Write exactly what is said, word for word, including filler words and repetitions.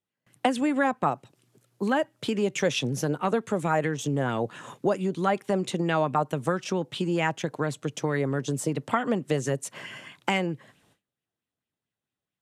As we wrap up, let pediatricians and other providers know what you'd like them to know about the virtual pediatric respiratory emergency department visits and